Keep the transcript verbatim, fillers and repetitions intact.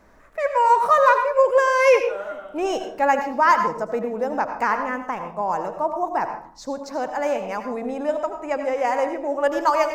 พี่มุกคนรักพี่มุกเลยนี่กำลังคิดว่าเดี๋ยวจะไปดูเรื่องแบบการงานแต่งก่อนแล้วก็พวกแบบชุดเชิ้ตอะไรอย่างเงี้ยหุยมีเรื่องต้องเตรียมเยอะแยะเลยพี่มุกแล้วนี่น้องยัง